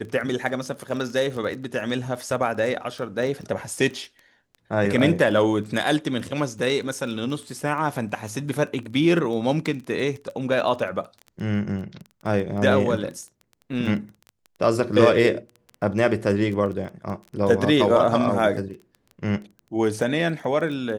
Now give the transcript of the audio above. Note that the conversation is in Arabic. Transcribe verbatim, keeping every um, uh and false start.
كنت بتعمل الحاجه مثلا في خمس دقايق فبقيت بتعملها في سبع دقايق عشر دقايق فانت ما حسيتش. لكن ايوه انت ايوه. لو اتنقلت من خمس دقايق مثلا لنص ساعه فانت حسيت بفرق كبير وممكن ت- ايه تقوم جاي قاطع بقى. امم ايوه ده يعني اولا. انت امم انت قصدك اللي هو ايه، ابنيها بالتدريج برضو يعني، اه لو تدريج اه هطورها اهم او حاجه. بالتدريج. امم وثانيا حوار ال-